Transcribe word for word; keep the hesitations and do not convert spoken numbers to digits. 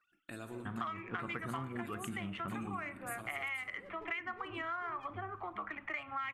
É a volontade. Não, eu tô amiga, apertando um mudo aqui, gente. Outra coisa. É, são três da manhã. Você não me contou aquele trem lá